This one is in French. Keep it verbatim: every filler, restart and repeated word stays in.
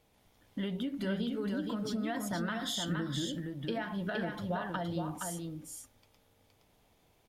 Le duc de Rivoli, Rivoli continua sa marche, sa marche le deux et arriva le trois à Linz.